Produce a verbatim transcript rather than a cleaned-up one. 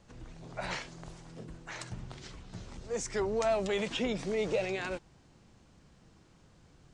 This could well be the key for me getting out of